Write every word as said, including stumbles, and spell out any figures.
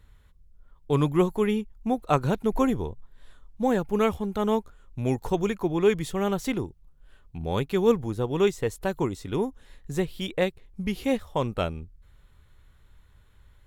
অনুগ্ৰহ কৰি মোক আঘাত নকৰিব। মই আপোনাৰ সন্তানক মূৰ্খ বুলি ক'বলৈ বিচৰা নাছিলোঁ। মই কেৱল বুজাবলৈ চেষ্টা কৰিছিলোঁ যে সি এক বিশেষ সন্তান।